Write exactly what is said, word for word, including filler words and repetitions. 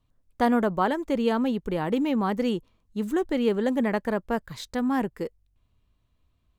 தன்னோட பலம் தெரியாம இப்படி அடிமை மாதிரி இவ்ளோ பெரிய விலங்கு நடக்கறப்ப கஷ்டமா இருக்கு.